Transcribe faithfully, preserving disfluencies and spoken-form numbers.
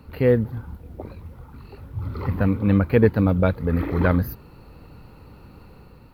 נמקד את, נמקד את המבט בנקודה מסוימת.